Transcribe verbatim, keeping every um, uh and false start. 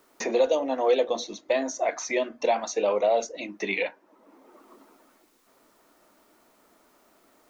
Se trata de una novela con suspense, acción, tramas elaboradas e intriga.